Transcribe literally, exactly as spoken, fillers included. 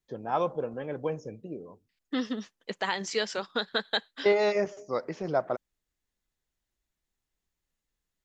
emocionado, pero no en el buen sentido. Estás ansioso. Eso, esa es la palabra.